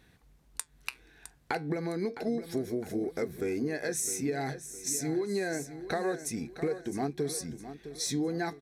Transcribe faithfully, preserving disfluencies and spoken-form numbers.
Agblemenuku vovovo eve nye esia siwo nye karɔti kple tomatosi siwo nya